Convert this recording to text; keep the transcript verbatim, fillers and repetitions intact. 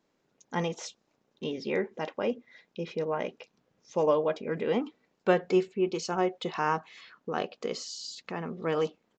and it's easier that way if you like follow what you're doing. But if you decide to have like this kind of really